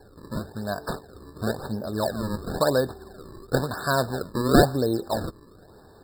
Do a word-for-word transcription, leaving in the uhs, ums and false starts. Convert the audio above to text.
making that connection a lot more solid. Doesn't have the lovely of